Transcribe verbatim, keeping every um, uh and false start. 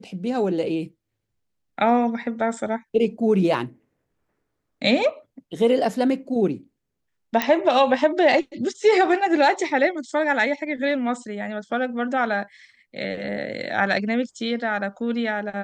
بتحبيها ولا ايه؟ اه، بحبها صراحة. غير الكوري يعني؟ ايه. غير الافلام الكوري؟ بحب اه بحب اي بصي، هو انا دلوقتي حاليا بتفرج على اي حاجة غير المصري، يعني بتفرج برضو على آه، على اجنبي كتير، على كوري، على